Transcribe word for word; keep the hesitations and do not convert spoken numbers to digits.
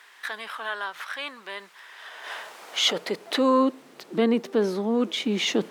איך אני יכולה להבחין בין שוטטות, בין התפזרות שהיא שוטטות